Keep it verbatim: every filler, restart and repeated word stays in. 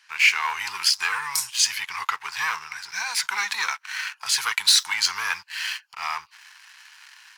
a show. He lives there. I'll see if you can hook up with him. And I said, yeah, that's a good idea. I'll see if I can squeeze him in. Um,